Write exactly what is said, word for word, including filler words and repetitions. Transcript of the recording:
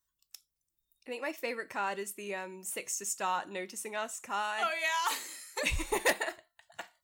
I think my favorite card is the um six to start noticing us card. Oh, yeah.